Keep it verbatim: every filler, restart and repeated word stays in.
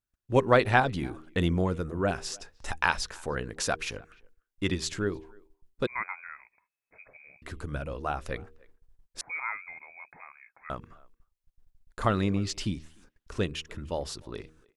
What right have you, any more than the rest, to ask for an exception? It is true. But Cucumetto laughing. Um, Carlini's teeth clenched convulsively.